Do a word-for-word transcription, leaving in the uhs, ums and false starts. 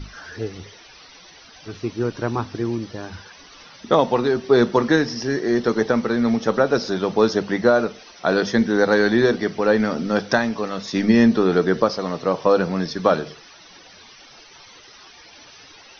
Así que otra más pregunta. No, ¿por qué, ¿por qué decís esto que están perdiendo mucha plata? ¿Se lo podés explicar al oyente de Radio Líder que por ahí no, no está en conocimiento de lo que pasa con los trabajadores municipales?